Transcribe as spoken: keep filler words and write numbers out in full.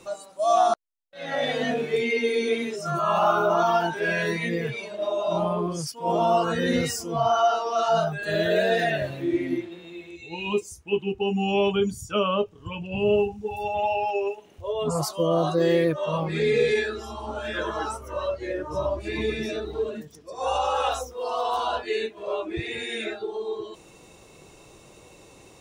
Тобі слава Тобі, Господи, слава Тобі. Господу помолимся, промовмо. Господи, помилуй, Господи, помилуй, Господи, помилуй.